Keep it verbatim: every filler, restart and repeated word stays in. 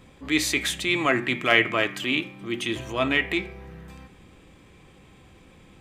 be sixty multiplied by three, which is one hundred eighty.